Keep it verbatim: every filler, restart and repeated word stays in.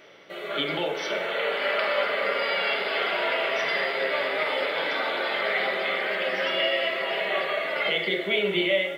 In borsa. E che quindi è